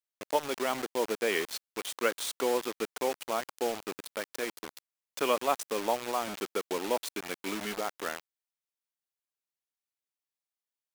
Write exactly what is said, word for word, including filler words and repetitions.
upon the ground before the dais, which stretched scores of the corpse-like forms of the spectators, till at last the long lines of them were lost in the gloomy background.